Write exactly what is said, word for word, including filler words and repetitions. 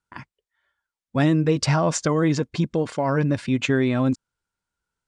When they tell stories of people far in the future, you know, and